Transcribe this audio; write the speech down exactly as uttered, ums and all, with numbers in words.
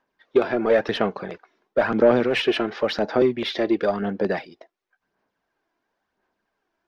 یا حمایتشان کنید. به همراه رشدشان فرصت‌های بیشتری به آنان بدهید.